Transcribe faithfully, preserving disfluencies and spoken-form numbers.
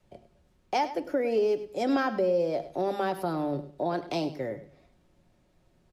at the crib, in my bed, on my phone, on Anchor.